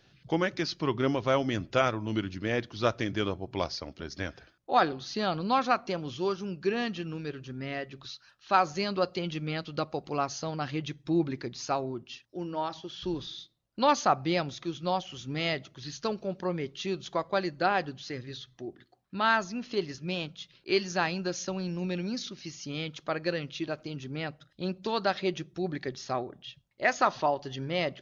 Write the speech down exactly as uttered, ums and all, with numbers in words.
Como é que esse programa vai aumentar o número de médicos atendendo a população, presidenta? Olha, Luciano, nós já temos hoje um grande número de médicos fazendo o atendimento da população na rede pública de saúde, o nosso SUS. Nós sabemos que os nossos médicos estão comprometidos com a qualidade do serviço público, mas, infelizmente, eles ainda são em número insuficiente para garantir atendimento em toda a rede pública de saúde. Essa falta de médicos